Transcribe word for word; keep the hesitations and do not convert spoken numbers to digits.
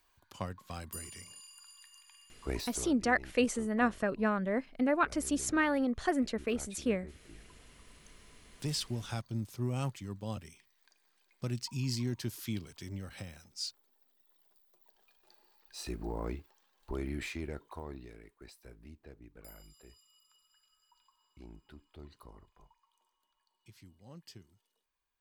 part vibrating. I've seen dark faces enough out yonder, and I want to see smiling and pleasanter faces here. This will happen throughout your body, but it's easier to feel it in your hands. Se vuoi, puoi riuscire a cogliere questa vita vibrante in tutto il corpo. If you want to,